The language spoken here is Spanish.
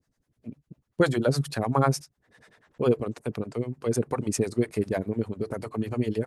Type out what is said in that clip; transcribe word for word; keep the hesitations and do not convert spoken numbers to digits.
Pues yo las escuchaba más, o de pronto de pronto puede ser por mi sesgo de que ya no me junto tanto con mi familia,